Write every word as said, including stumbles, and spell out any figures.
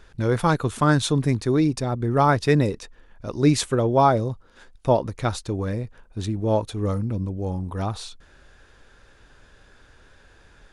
Now if I could find something to eat I'd be right in it, at least for a while, thought the castaway as he walked around on the warm grass.